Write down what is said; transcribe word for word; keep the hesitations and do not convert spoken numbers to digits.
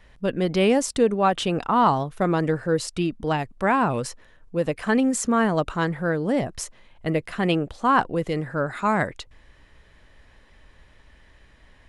But Medea stood watching all from under her steep black brows, with a cunning smile upon her lips and a cunning plot within her heart.